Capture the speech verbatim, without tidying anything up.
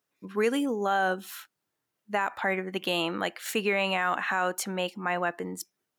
really love that part of the game, like figuring out how to make my weapons